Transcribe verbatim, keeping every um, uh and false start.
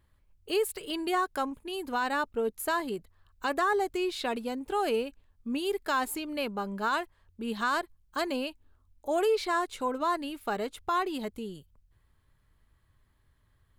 East India company દ્વારા પ્રોત્સાહિત અદાલતી ષડયંત્રોએ મીર કાસિમને બંગાળ, બિહાર અને ઓડિશા છોડવાની ફરજ પાડી હતી.